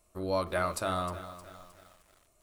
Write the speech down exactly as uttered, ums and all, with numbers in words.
Walk downtown.